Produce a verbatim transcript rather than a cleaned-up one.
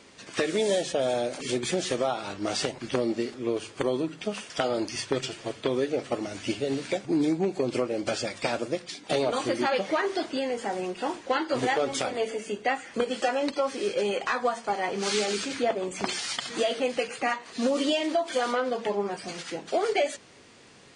Termina esa revisión, se va a almacén, donde los productos estaban dispersos por todo ello en forma antigénica, ningún control en base a Cardex. En no absoluto. Se sabe cuánto tienes adentro, cuánto realmente necesitas, medicamentos, eh, aguas para hemodiálisis ya vencidos. Y hay gente que está muriendo clamando por una solución. Un des